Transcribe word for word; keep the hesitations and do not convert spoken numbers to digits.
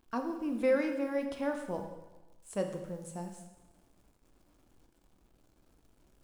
"I will be very, very careful," said the princess.